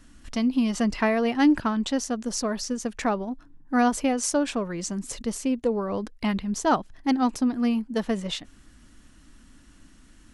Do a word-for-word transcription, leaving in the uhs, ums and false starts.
Often he is entirely unconscious of the sources of trouble, or else he has social reasons to deceive the world and himself, and ultimately the physician.